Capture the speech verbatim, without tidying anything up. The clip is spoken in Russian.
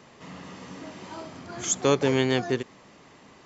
что ты меня перебиваешь